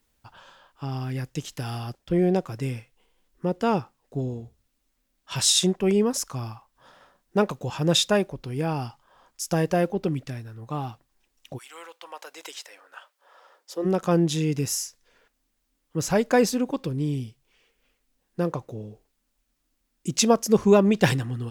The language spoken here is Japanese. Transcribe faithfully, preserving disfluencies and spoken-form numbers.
あやってきたという中で、またこう発信といいますか、なんかこう話したいことや伝えたいことみたいなのがこういろいろとまた出てきたような、そんな感じです。再開することになんかこう一抹の不安みたいなものは